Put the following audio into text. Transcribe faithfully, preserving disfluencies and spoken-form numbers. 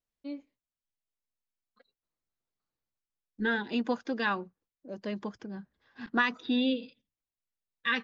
Não, em Portugal. Eu tô em Portugal. Mas aqui,